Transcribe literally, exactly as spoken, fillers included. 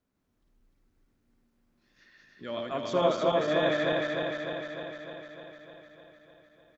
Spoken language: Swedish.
Ja, alltså... alltså, alltså, alltså, alltså.